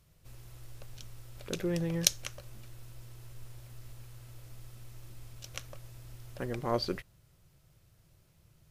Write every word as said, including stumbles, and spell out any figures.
Did I do anything here? I can pause the